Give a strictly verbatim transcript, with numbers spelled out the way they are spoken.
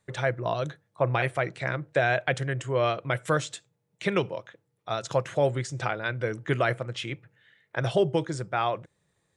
Thai blog called My Fight Camp that I turned into a my first Kindle book. Uh, it's called twelve Weeks in Thailand, The Good Life on the Cheap. And the whole book is about